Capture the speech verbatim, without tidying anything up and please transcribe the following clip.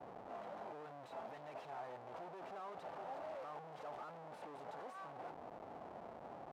Und wenn der Kerl Mittel beklaut, warum nicht auch ahnungslose Touristen?